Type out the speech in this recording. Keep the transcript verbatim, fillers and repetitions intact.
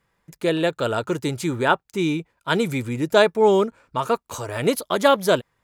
केल्ल्या कलाकृतींची व्याप्ती आनी विविधताय पळोवन म्हाका खऱ्यांनीच अजाप जालें.